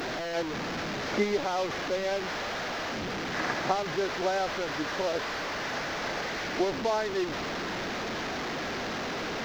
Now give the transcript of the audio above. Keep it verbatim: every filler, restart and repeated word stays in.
and ski house fans, I'm just laughing because we're finding